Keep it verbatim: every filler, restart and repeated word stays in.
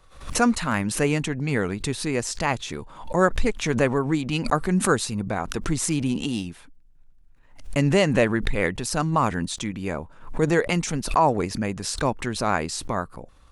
Sometimes they entered merely to see a statue or a picture they were reading or conversing about the preceding eve. And then they repaired to some modern studio, where their entrance always made the sculptor's eyes sparkle.